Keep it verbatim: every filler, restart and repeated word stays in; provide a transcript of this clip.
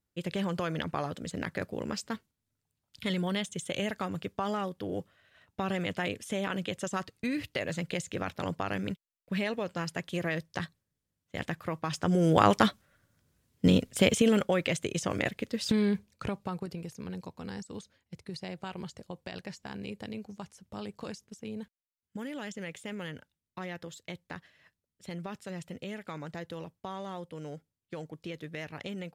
niitä kehon toiminnan palautumisen näkökulmasta. Eli monesti se erkaumakin palautuu paremmin, tai se ainakin, että sä saat yhteyden sen keskivartalon paremmin, kun helpotetaan sitä kireyttä sieltä kropasta muualta, niin se, sillä on oikeasti iso merkitys. Mm, kroppa on kuitenkin semmoinen kokonaisuus, että kyse ei varmasti ole pelkästään niitä niin kuin vatsapalikoista siinä. Monilla on esimerkiksi semmoinen ajatus, että sen vatsalihasta erkauman täytyy olla palautunut jonkun tietyn verran ennen